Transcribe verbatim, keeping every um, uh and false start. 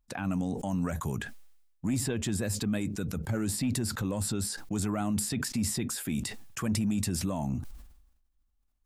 animal on record. Researchers estimate that the Perucetus colossus was around sixty-six feet, twenty meters long,